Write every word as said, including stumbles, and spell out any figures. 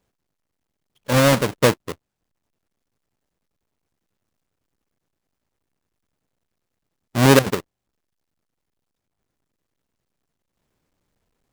Ah, perfecto. Mírate.